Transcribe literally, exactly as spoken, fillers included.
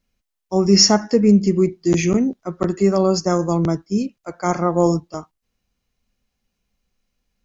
El dissabte vint-i-vuit de juny, a partir de les deu del matí, a car revolta.